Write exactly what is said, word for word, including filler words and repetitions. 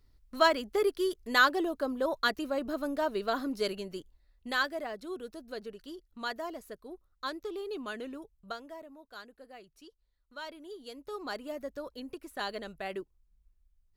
వారిద్దరికీ నాగలోకంలో అతివైభవంగా వివాహం జరిగింది. నాగరాజు ఋతుధ్వజుడికి మదాలసకు అంతులేని మణులూ, బంగారమూ కానుకగా ఇచ్చి, వారిని ఎంతో మర్యాదతో ఇంటికి సాగనంపాడు.